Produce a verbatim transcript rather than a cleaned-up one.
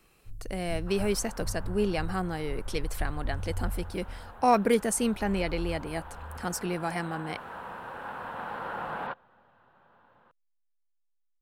Eh, vi har ju sett också att William, han har ju klivit fram ordentligt. Han fick ju avbryta sin planerade ledighet. Han skulle ju vara hemma med